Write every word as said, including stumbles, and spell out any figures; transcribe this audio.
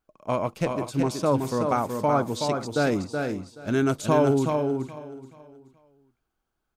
I, I kept I, it to kept myself, it to myself for about for five, about or, five six or six days, days. And then I told, and then I told